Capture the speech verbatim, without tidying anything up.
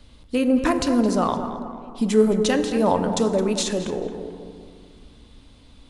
Leaning panting on his arm, he drew her gently on until they reached her door.